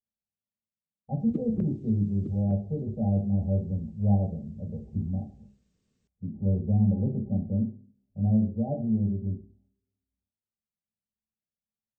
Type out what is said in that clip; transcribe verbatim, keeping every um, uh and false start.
I can go through phases where I criticize my husband driving a bit too much. He slows down to look at something, and I exaggeratedly